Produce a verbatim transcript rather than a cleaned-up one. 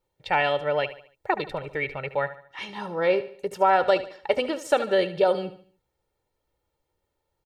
child. We're like probably twenty-three, twenty-four. I know, right? It's wild. Like, I think of some of the young